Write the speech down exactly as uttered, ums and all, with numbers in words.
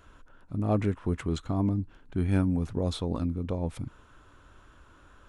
an object which was common to him with Russell and Godolphin.